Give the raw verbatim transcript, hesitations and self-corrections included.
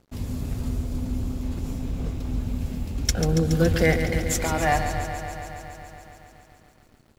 Oh, look at it. It's got a